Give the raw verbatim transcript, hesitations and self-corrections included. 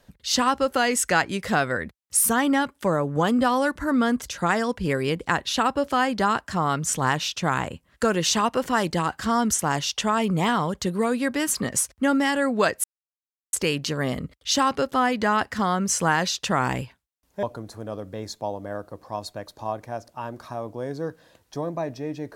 Shopify's got you covered. Sign up for a one dollar per month trial period at shopify.com slash try. Go to shopify.com slash try now to grow your business, no matter what stage you're in. Shopify.com slash try. Welcome to another Baseball America Prospects podcast. I'm Kyle Glazer, joined by J J